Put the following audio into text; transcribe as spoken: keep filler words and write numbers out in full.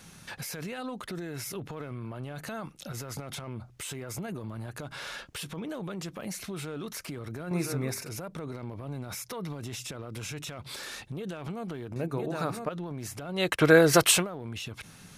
Serialu, który z uporem maniaka, zaznaczam przyjaznego maniaka, przypominał będzie Państwu, że ludzki organizm jest zaprogramowany na sto dwadzieścia lat życia. Niedawno do jednego Niedawno... ucha wpadło mi zdanie, które zatrzymało mi się.